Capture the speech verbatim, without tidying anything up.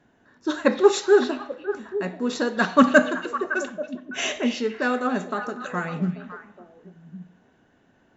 So I push her down I push her down and she fell down and started crying